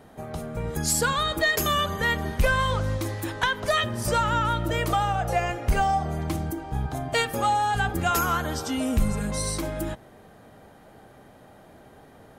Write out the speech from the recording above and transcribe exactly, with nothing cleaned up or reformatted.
Something more than gold. I've got something more than gold. If all I've got is Jesus.